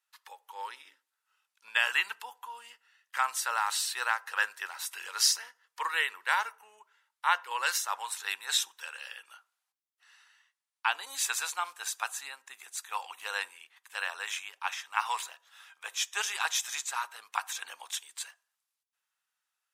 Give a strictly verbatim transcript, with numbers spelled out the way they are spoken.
Pokoj, Nelin pokoj, kancelář Syra Quentina Stillerse, prodejnu dárků a dole samozřejmě suterén. A nyní se seznamte s pacienty dětského oddělení, které leží až nahoře, ve čtyřicátém čtvrtém patře nemocnice.